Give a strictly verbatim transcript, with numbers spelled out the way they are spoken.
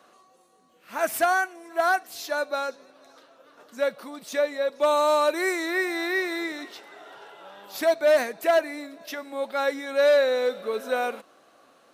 حسن رد شود ز کوچه باریک، چه بهترین که مغیر گذر